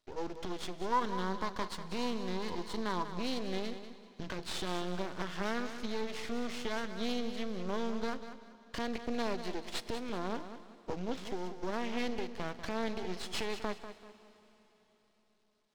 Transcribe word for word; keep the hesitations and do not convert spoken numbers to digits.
orutookye rwona ntakakibwine ekinabwine nkakishanga ahansi y'ebishuusha bingi munonga kandi kunaagire kukitema omusyo gwahendeka kandi ekicweka